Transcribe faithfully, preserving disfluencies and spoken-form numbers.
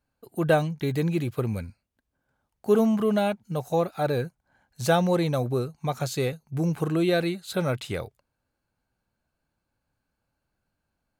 उदां दैदेनगिरिफोरमोन। कुरुम्ब्रुनाद नखर आरो जाम'रिनावबो माखासे बुंफुरलुयारि सोनारथियाव।